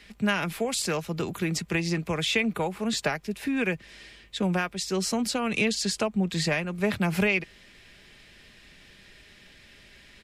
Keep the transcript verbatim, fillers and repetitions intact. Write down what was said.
na een voorstel van de Oekraïense president Poroshenko voor een staakt het vuren. Zo'n wapenstilstand zou een eerste stap moeten zijn op weg naar vrede.